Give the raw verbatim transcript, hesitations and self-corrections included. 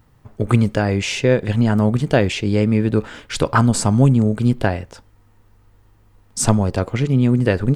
угнетающее, вернее, оно угнетающее, я имею в виду, что оно само не угнетает. Само это окружение не угнетает.